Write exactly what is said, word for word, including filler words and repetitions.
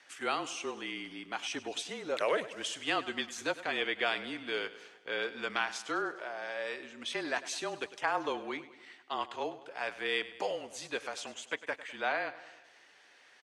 influence sur les, les marchés boursiers. Là. Ah oui? Je me souviens en deux mille dix-neuf, quand il avait gagné le, euh, le Master, euh, je me souviens l'action de Callaway, entre autres, avait bondi de façon spectaculaire.